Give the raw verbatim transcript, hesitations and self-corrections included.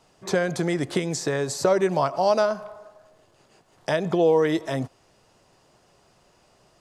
Turned to me, the king says, so did my honor and glory and